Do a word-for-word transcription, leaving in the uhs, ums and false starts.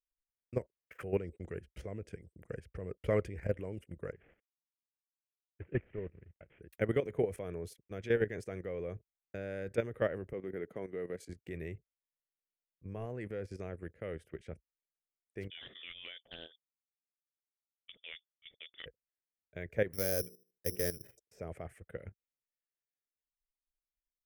Not falling from grace, plummeting from grace, plummeting headlong from grace. It's extraordinary, actually. And we got the quarterfinals. Nigeria against Angola. Uh, Democratic Republic of the Congo versus Guinea. Mali versus Ivory Coast, which I think... And Cape Verde against South Africa.